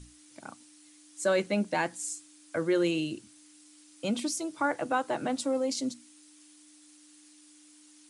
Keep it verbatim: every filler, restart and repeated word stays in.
Go. So I think that's a really interesting part about that mentor relationship.